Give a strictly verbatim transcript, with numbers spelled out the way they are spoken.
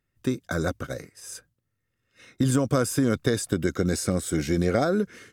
T à la presse. Ils ont passé un test de connaissances générales,